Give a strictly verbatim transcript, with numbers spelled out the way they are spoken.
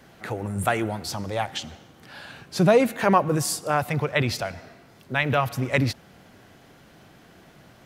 Cool, and they want some of the action. So they've come up with this uh, thing called Eddystone, named after the Eddystone